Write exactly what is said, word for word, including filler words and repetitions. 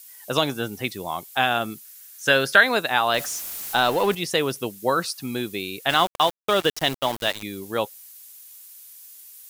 as long as it doesn't take too long. Um, so starting with Alex, uh, what would you say was the worst movie? And I'll I'll throw the ten films at you real